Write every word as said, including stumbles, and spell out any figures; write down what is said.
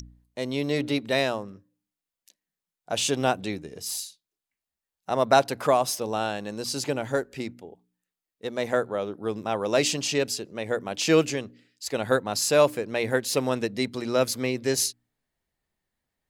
and you knew deep down, I should not do this. I'm about to cross the line, and this is going to hurt people. It may hurt my relationships. It may hurt my children. It's going to hurt myself. It may hurt someone that deeply loves me. This